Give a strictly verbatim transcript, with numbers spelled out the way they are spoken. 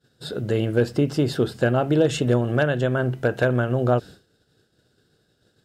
de investiții sustenabile și de un management pe termen lung al